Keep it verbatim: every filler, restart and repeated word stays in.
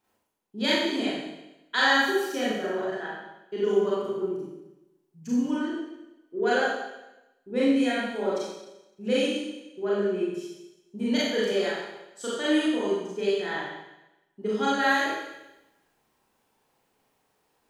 ñenti xeer ala fof ceergal waɗata e dow wakka politique jumul wala wendiyankoje leydi walla leydi ndi neɗɗo jeeya so tawi ko jeytare nde hollare